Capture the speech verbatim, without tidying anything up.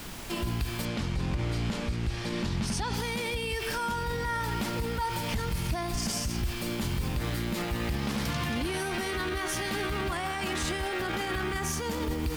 Something you call love, but confess you've been a messin' where you shouldn't have been a messin'.